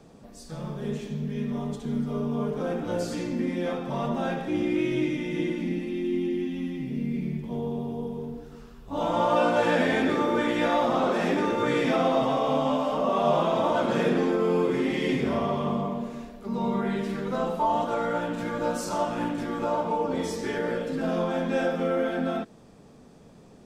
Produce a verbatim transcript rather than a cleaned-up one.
Salvation belongs to the Lord, thy blessing be upon thy people. Alleluia, alleluia, alleluia. Glory to the Father, and to the Son, and to the Holy Spirit, now and ever, and